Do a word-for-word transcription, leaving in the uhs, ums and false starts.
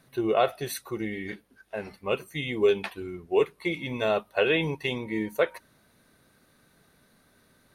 to art school, and Murphy went to work in a printing factory.